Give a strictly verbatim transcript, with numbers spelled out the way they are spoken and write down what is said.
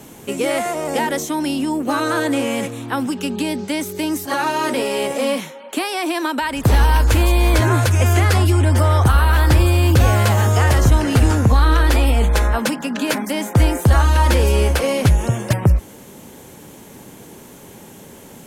Yeah, gotta show me you want it, and we could get this thing started. Yeah. Can you hear my body talking? It's telling you to go all in. Yeah, gotta show me you want it, and we could get this thing started. Yeah.